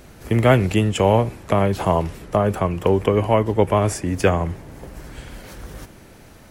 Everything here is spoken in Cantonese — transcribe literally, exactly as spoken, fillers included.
點解唔見咗大潭大潭道對開嗰個巴士站？